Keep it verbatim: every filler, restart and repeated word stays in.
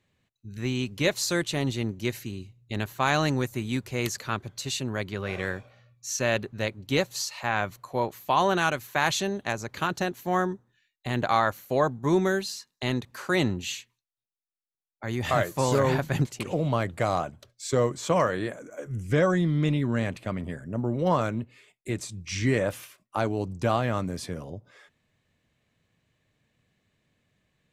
The GIF search engine Giphy, in a filing with the U K's competition regulator, said that GIFs have, quote, fallen out of fashion as a content form and are for boomers and cringe. Are you half right, full so, or half empty? Oh my God. So sorry, very mini rant coming here. Number one, it's GIF. I will die on this hill.